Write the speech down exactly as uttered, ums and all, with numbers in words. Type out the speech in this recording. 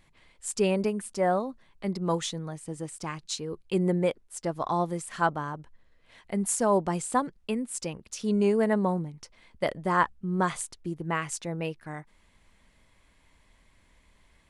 standing still and motionless as a statue in the midst of all this hubbub. And so, by some instinct, he knew in a moment that that must be the master maker.